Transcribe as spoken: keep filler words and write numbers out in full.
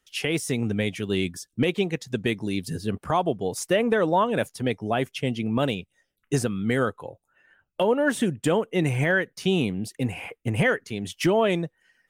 chasing the major leagues, making it to the big leagues is improbable. Staying there long enough to make life-changing money is a miracle. Owners who don't inherit teams, in, inherit teams join